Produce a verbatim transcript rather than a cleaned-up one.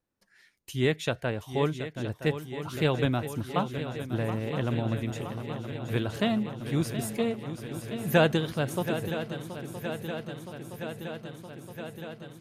תהיה כשאתה יכול לתת הכי הרבה מעצמך אל המועמדים שלך. ולכן, גיוס בסקייל, זה הדרך לעשות את זה.